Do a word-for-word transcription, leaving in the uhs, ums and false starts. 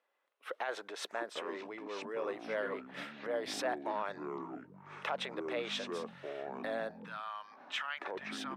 as a dispensary, we were really very, very set on touching the patients and um, trying to do something